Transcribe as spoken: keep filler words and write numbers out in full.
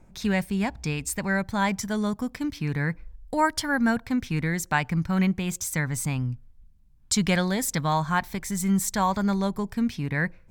Q F E updates that were applied to the local computer or to remote computers by component-based servicing. To get a list of all hotfixes installed on the local computer,